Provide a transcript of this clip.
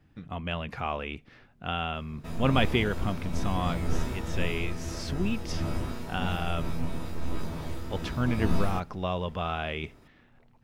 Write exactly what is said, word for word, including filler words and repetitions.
oh, Melancholy. Um, one of my favorite Pumpkin songs. It's a sweet um, alternative rock lullaby.